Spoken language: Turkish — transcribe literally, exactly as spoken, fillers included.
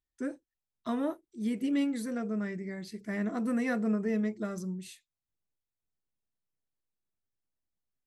Ama yediğim en güzel Adana'ydı gerçekten. Yani Adana'yı Adana'da yemek lazımmış.